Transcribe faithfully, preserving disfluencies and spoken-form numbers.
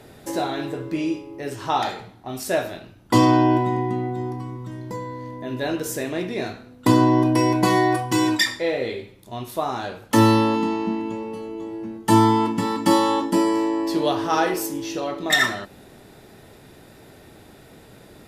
This time the beat is high on seven. And then the same idea. A on five. To a high C sharp minor.